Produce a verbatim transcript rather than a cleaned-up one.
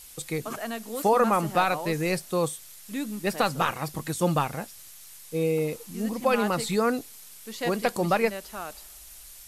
que forman parte de estos, de estas barras, porque son barras. Eh, un grupo de animación cuenta con varias